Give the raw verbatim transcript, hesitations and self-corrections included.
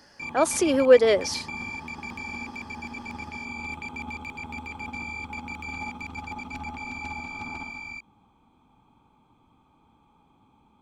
I'll see who it is.